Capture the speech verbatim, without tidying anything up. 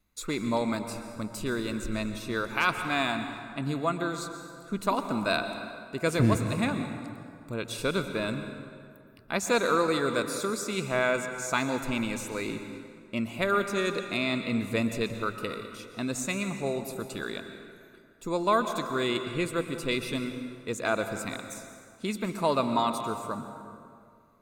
Sweet moment when Tyrion's men cheer half-man, and he wonders who taught them that, because it wasn't him, but it should have been. I said earlier that Cersei has simultaneously inherited and invented her cage, and the same holds for Tyrion. To a large degree, his reputation is out of his hands. He's been called a monster from